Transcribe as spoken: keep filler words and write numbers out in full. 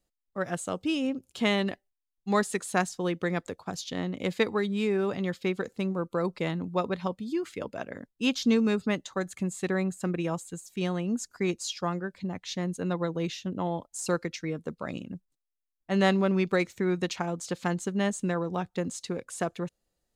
or S L P can more successfully bring up the question, if it were you and your favorite thing were broken, what would help you feel better? Each new movement towards considering somebody else's feelings creates stronger connections in the relational circuitry of the brain. And then when we break through the child's defensiveness and their reluctance to accept